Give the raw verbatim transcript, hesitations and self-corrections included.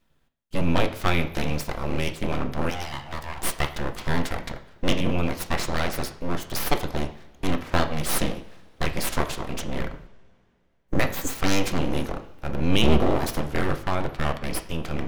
you might find things that will make you want to bring in another inspector or contractor, maybe one that specializes more specifically in a problem you see, like a structural engineer. Next is financial and legal. Now, the main goal is to verify the property's income